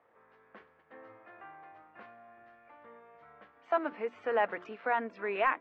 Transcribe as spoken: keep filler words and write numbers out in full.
Some of his celebrity friends react